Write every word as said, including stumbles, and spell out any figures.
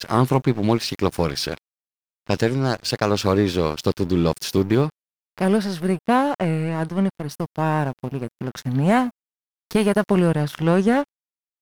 άνθρωποι που μόλις κυκλοφόρησε. Κατερίνα, σε καλωσορίζω στο To Do Loft Studio. Καλώς σας βρήκα. Ε, Αντώνη, ευχαριστώ πάρα πολύ για τη φιλοξενία και για τα πολύ ωραία σου λόγια.